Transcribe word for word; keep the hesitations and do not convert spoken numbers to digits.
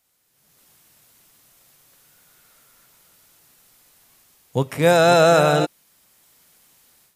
وكان